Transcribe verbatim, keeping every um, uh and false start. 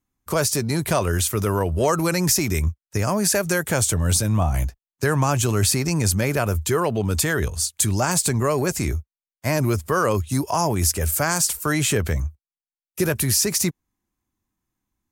Quest did new colors for their award-winning seating. They always have their customers in mind. Their modular seating is made out of durable materials to last and grow with you. And with Burrow, you always get fast, free shipping. Get up to sixty